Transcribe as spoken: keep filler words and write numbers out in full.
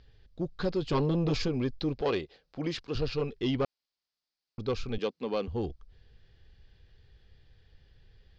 কুখ্যাত চন্দনদস্যুর মৃত্যুর পরে পুলিশ প্রশাসন এইবার দর্শনে যত্নবান হোক।